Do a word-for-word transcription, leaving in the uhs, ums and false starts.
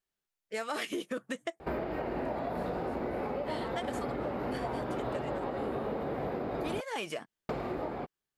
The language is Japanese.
やばいよね。なんかその、な、なんて言ったらいいの？見れないじゃん。